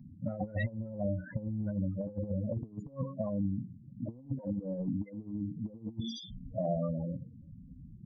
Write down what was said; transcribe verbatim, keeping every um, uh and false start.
Hammer Hammer okay, so um going from the yellow yellowish uh